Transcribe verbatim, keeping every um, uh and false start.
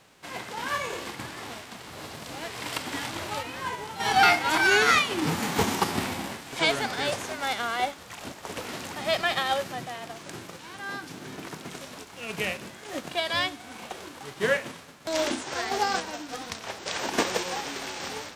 I have some ice in my eye. I hit my eye with my paddle. Okay. Can I? You hear it?